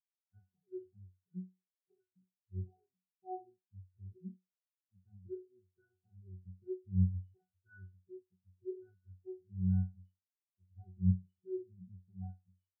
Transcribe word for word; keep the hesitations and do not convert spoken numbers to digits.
informaties.